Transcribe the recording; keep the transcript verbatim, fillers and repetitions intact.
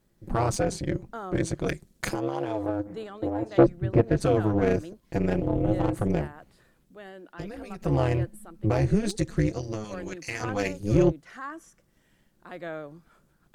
process you, um, basically. Come on over. The only Let's thing that just you really get this over with, and then we'll move on from there. When I and then we get the line, by whose decree alone would Amway yield? Task, I go,